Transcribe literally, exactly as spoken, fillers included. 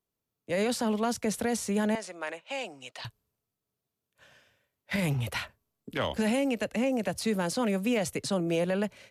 Ja jos sä haluat laskea stressiä, ihan ensimmäinen, hengitä. Hengitä. Joo. Kun sä hengität, hengität syvään, se on jo viesti, se on mielelle,